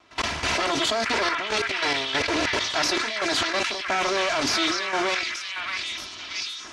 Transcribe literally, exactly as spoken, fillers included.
Bueno, tú sabes que así como Venezuela entró tarde al siglo veinte,